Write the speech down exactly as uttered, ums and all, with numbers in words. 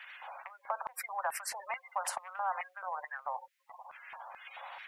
Pot configurar fàcilment qualsevol element de l'ordinador.